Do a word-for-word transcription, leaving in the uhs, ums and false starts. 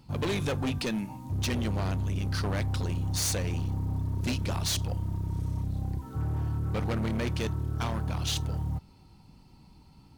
I believe that we can genuinely and correctly say the gospel. But when we make it our gospel,